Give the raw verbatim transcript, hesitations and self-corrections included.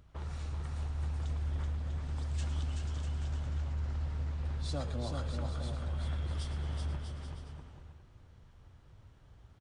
جزاك الله خير.